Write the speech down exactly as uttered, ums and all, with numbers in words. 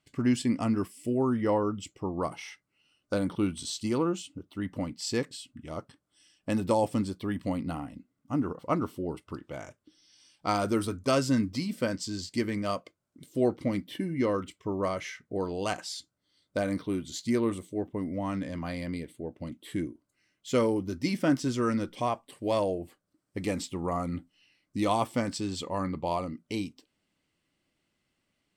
producing under four yards per rush. That includes the Steelers at three point six, yuck, and the Dolphins at three point nine. Under, under four is pretty bad. Uh, there's a dozen defenses giving up four point two yards per rush or less. That includes the Steelers at four point one and Miami at four point two. So the defenses are in the top twelve against the run. The offenses are in the bottom eight.